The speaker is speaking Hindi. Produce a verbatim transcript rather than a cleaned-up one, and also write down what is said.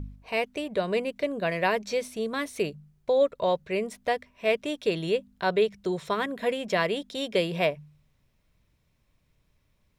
हैती डोमिनिकन गणराज्य सीमा से पोर्ट ऑ प्रिंस तक हैती के लिए अब एक तूफान घड़ी जारी की गई है।